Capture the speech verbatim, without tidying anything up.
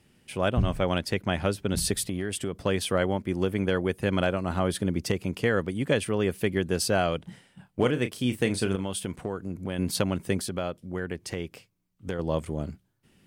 Well, I don't know if I want to take my husband of sixty years to a place where I won't be living there with him, and I don't know how he's going to be taken care of. But you guys really have figured this out. What are the key things that are the most important when someone thinks about where to take their loved one?